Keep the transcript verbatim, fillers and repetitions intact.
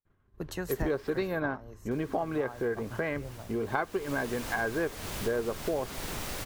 If you are sitting in a uniformly accelerating frame, you will have to imagine as if there is a force